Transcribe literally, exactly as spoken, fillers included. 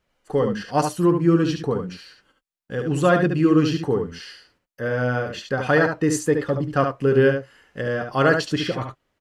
koymuş. Astrobiyoloji koymuş. E, uzayda biyoloji koymuş. E, işte hayat destek habitatları, e, araç dışı